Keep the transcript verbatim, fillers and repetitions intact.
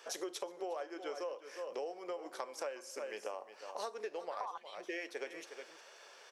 지금 정보 알려줘서 너무너무 감사했습니다. 아 근데 너무 아쉬운데 제가 좀